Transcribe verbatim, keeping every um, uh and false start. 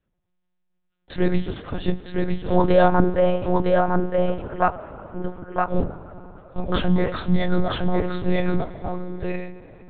트래비스 스캇이 트래비스 모대한데 모대한데 락 락 칸예 칸예는 칸예 스네는 하는데